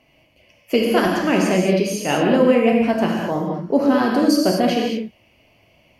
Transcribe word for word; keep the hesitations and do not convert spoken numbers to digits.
Fil-fatt Marsa rreġistraw l-ewwel rebħa tagħhom u ħadu sebgħatax-il